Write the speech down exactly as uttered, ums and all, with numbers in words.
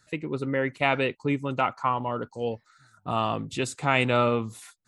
I think it was a Mary Cabot, Cleveland dot com article, um, just kind of